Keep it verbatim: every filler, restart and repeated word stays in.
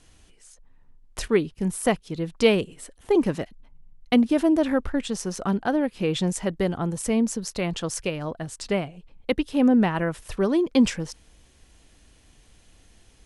Three consecutive days. Think of it. And given that her purchases on other occasions had been on the same substantial scale as today, it became a matter of thrilling interest